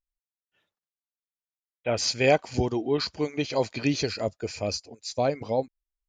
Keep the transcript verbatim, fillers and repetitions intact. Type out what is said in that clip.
Das Werk wurde ursprünglich auf Griechisch abgefasst und zwar im Raum